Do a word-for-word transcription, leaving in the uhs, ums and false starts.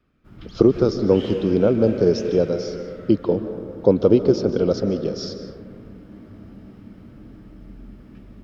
Frutas longitudinalmente estriadas, pico, con tabiques entre las semillas.